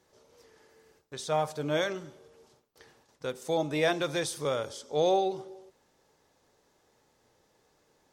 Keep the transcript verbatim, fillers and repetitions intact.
this afternoon that form the end of this verse. All